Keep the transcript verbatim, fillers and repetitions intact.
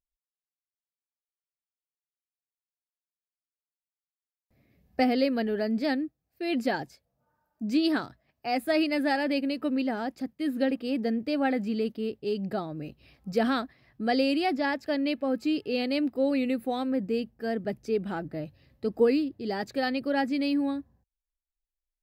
पहले मनोरंजन फिर जांच। जी हाँ, ऐसा ही नज़ारा देखने को मिला छत्तीसगढ़ के दंतेवाड़ा जिले के एक गांव में, जहां मलेरिया जांच करने पहुंची एएनएम को यूनिफॉर्म में देखकर बच्चे भाग गए तो कोई इलाज कराने को राजी नहीं हुआ।